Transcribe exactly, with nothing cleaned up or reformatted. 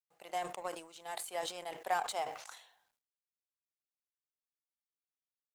tempo poi di cucinarsi la cena, il pranzo, cioè